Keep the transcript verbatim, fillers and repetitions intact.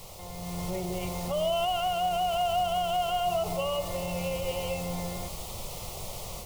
When they call for me,